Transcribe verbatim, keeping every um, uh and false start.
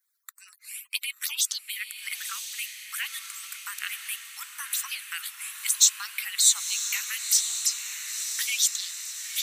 In den Plechtelmärkten in Raubling, Brandenburg, Bad Aibling und Bad Feuerbach ist Schmankerl-Shopping garantiert. Plechtel.